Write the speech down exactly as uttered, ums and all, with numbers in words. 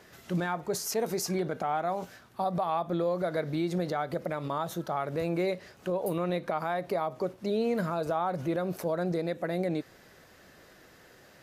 तो मैं आपको सिर्फ इसलिए बता रहा हूँ। अब आप लोग अगर बीच में जाके अपना मांस उतार देंगे तो उन्होंने कहा है कि आपको तीन हज़ार दिरहम फ़ौरन देने पड़ेंगे।